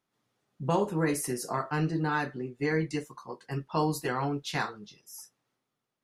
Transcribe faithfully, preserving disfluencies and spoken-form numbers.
Both races are undeniably very difficult and pose their own challenges.